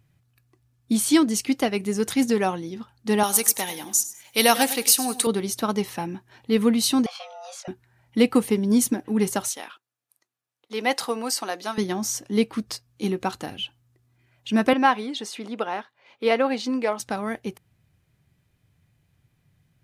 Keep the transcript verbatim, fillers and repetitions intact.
Ici, on discute avec des autrices de leurs livres, de leurs expériences et leurs réflexions autour de l'histoire des femmes, l'évolution des féminismes, l'écoféminisme ou les sorcières. Les maîtres mots sont la bienveillance, l'écoute et le partage. Je m'appelle Marie, je suis libraire et à l'origine Girls Power est